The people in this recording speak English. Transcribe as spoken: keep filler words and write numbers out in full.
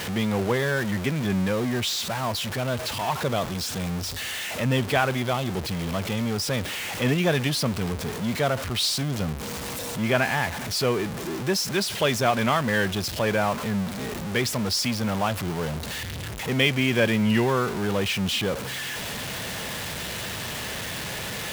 being aware, you're getting to know your spouse. You've got to talk about these things, and they've got to be valuable to you, like Amy was saying. And then you got to do something with it. You got to pursue them. You got to act. So it, this this plays out in our marriage. It's played out in based on the season of life we were in. It may be that in your relationship,